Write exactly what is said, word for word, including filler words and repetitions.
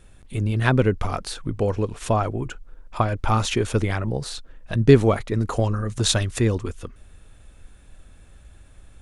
In the inhabited parts, we bought a little firewood, hired pasture for the animals, and bivouacked in the corner of the same field with them.